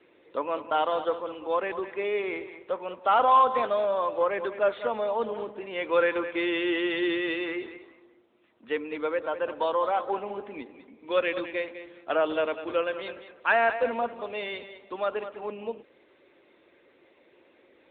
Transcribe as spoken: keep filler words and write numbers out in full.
তখন তারাও যখন ঘরে ঢুকে তখন তারাও যেন ঘরে ঢুকার সময় অনুমতি নিয়ে ঘরে ঢুকে, যেমনি ভাবে তাদের বড়রা অনুমতি নিয়ে ঘরে ঢুকে। আর আল্লাহ রাব্বুল আলামিন আয়াতের মাধ্যমে তোমাদেরকে উন্মুক্ত